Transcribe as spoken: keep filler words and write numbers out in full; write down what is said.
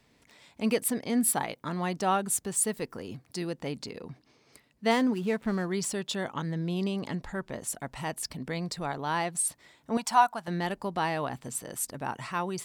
and get some insight on why dogs specifically do what they do. Then we hear from a researcher on the meaning and purpose our pets can bring to our lives, and we talk with a medical bioethicist about how we